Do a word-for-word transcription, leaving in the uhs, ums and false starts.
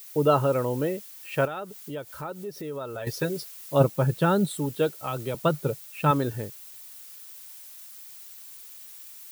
उदाहरणों में शराब या खाद्य सेवा लाइसेंस और पहचान सूचक आज्ञापत्र शामिल हैं।